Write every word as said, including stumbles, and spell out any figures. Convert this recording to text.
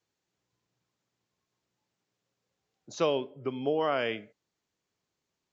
So the more I